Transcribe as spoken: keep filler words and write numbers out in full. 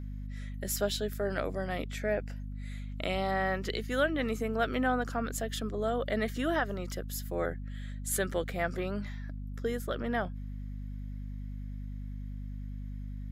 especially for an overnight trip. And if you learned anything, let me know in the comment section below. And if you have any tips for simple camping, please let me know.